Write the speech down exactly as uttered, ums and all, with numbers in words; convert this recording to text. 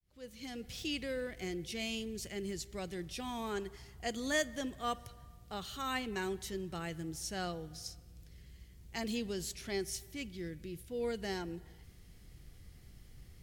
With him Peter and James and his brother John, and led them up a high mountain by themselves. And he was transfigured before them,